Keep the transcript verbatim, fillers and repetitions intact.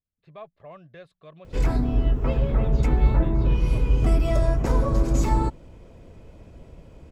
ଥିବା front desk କର୍ମଚାରୀ